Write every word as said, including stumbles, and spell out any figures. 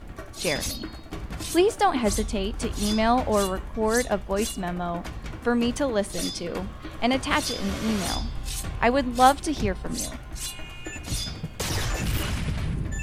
Jeremy. Please don't hesitate to email or record a voice memo for me to listen to and attach it in the email. I would love to hear from you.